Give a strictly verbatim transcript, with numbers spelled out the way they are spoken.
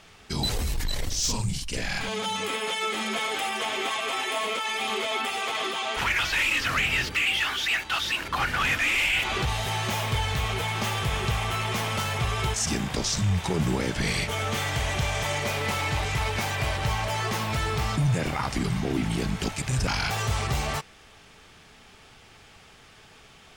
Sónica. Buenos Aires Radio Station ciento cinco punto nueve. ciento cinco punto nueve. Una radio en movimiento que te da